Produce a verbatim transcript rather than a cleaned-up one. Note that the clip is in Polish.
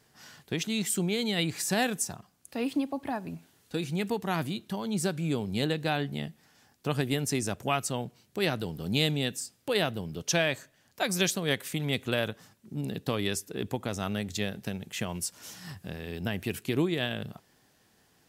to jeśli ich sumienia, ich serca... To ich nie poprawi. To ich nie poprawi, to oni zabiją nielegalnie, trochę więcej zapłacą, pojadą do Niemiec, pojadą do Czech. Tak zresztą jak w filmie Claire to jest pokazane, gdzie ten ksiądz najpierw kieruje